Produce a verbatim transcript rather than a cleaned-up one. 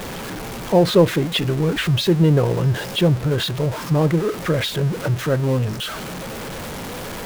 Also featured are works from Sidney Nolan, John Percival, Margaret Preston and Fred Williams.